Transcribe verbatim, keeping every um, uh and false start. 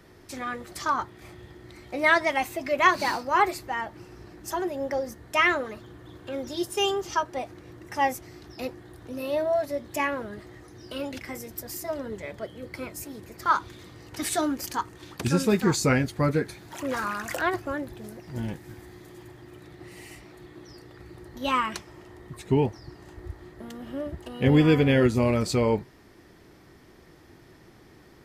on the top. And now that I figured out that a water spout, something goes down, and these things help it because it nails it down, and because it's a cylinder, but you can't see the top. To show them the top. Is this like your science project? No, I don't want to do it. All right. Yeah. It's cool. Mm-hmm. And, and we live in Arizona, so